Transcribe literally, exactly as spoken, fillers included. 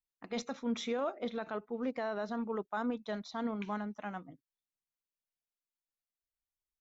Aquesta funció és la que el públic ha de desenvolupar mitjançant un bon entrenament.